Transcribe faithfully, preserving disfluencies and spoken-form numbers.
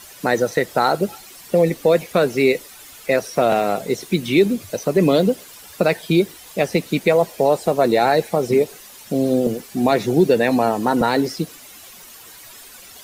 mais acertada. Então, ele pode fazer essa, esse pedido, essa demanda, para que essa equipe ela possa avaliar e fazer um, uma ajuda, né, uma, uma análise